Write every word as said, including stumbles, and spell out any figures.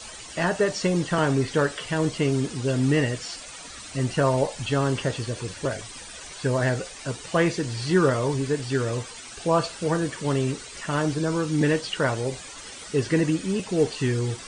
At that same time, we start counting the minutes until John catches up with Fred. So I have a place at zero, he's at zero, plus four hundred twenty times the number of minutes traveled is going to be equal to